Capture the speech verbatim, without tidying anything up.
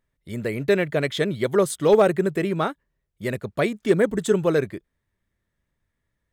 இந்த internet connection எவ்ளோ ஸ்லோவா இருக்குன்னு தெரியுமா? எனக்கு பைத்தியமே பிடிச்சிரும் போல இருக்கு.